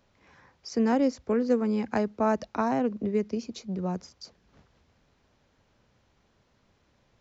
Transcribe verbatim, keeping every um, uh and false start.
сценарий использования ipad air две тысячи двадцать